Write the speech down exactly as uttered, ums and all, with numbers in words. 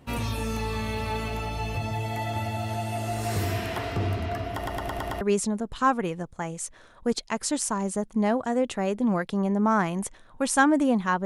The reason of the poverty of the place, which exerciseth no other trade than working in the mines, where some of the inhabitants